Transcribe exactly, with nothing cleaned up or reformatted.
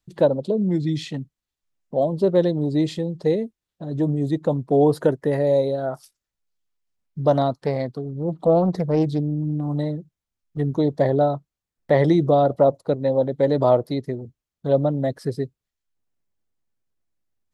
कर मतलब म्यूजिशियन। कौन से पहले म्यूजिशियन थे अ, जो म्यूजिक कंपोज करते हैं या बनाते हैं, तो वो कौन थे भाई जिन्होंने, जिनको ये पहला पहली बार प्राप्त करने वाले पहले भारतीय थे वो, रमन मैग्सेसे।